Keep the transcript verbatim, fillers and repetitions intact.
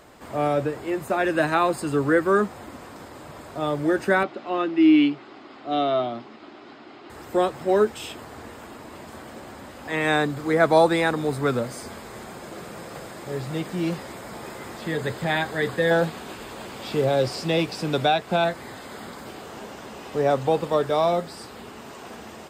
Uh, the inside of the house is a river. Um, we're trapped on the uh, front porch, and we have all the animals with us. There's Nikki. She has a cat right there. She has snakes in the backpack. We have both of our dogs.